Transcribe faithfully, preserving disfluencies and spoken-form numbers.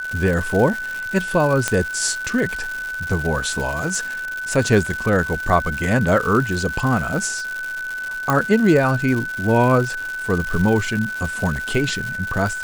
Therefore, it follows that strict divorce laws, such as the clerical propaganda urges upon us, are in reality laws for the promotion of fornication and prostitution.